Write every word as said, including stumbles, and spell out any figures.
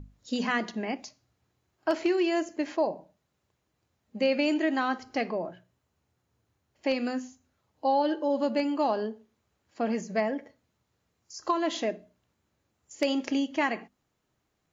he had met a few years before Devendranath Tagore, famous all over Bengal for his wealth, scholarship, saintly character.